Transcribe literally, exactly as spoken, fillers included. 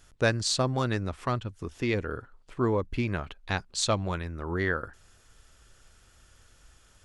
Then someone in the front of the theater threw a peanut at someone in the rear.